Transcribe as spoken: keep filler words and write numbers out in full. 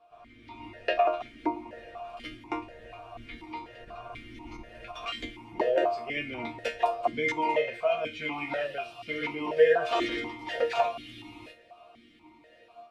Once again, the, the big bolt in the front that you only have is thirty millimeters.